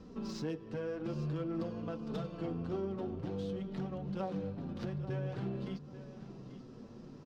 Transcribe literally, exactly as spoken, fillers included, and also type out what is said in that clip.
C'est elle que l'on matraque, que l'on poursuit, que l'on traque. C'est elle qui